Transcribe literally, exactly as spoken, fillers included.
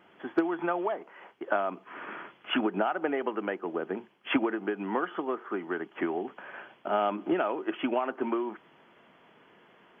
Just, there was no way. Um, she would not have been able to make a living. She would have been mercilessly ridiculed. Um, you know, if she wanted to move